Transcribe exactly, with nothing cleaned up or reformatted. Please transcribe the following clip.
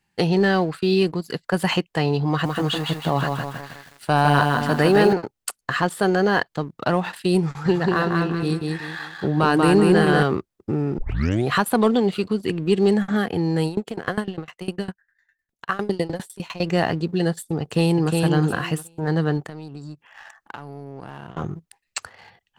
هنا وفي جزء في كذا حتة، يعني هم حتى مش في حتة واحدة. ف... فدايما حاسة ان انا طب اروح فين ولا اعمل ايه. وبعدين آم، يعني حاسة برضو ان في جزء كبير منها ان يمكن انا اللي محتاجة اعمل لنفسي حاجة، اجيب لنفسي مكان مثلا احس ان انا بنتمي ليه، او